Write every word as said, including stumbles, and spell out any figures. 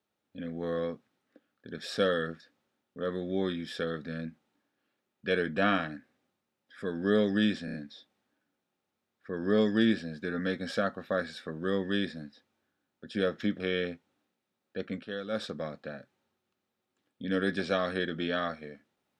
in the world that have served, whatever war you served in, that are dying for real reasons, for real reasons, that are making sacrifices for real reasons. But you have people here that can care less about that. You know, they're just out here to be out here.